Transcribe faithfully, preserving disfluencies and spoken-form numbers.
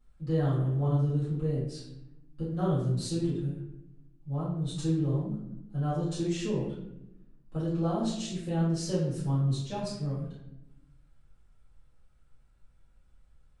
down on one of the little beds, but none of them suited her. One was too long, another too short, but at last she found the seventh one was just right.